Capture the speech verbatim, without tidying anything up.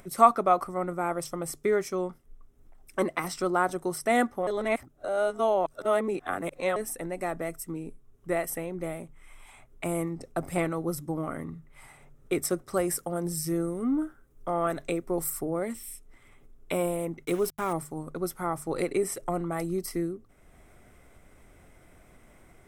to talk about coronavirus from a spiritual and astrological standpoint. Uh, though, I mean, and they got back to me that same day, and a panel was born. It took place on Zoom on April fourth, and it was powerful. It was powerful. It is on my YouTube.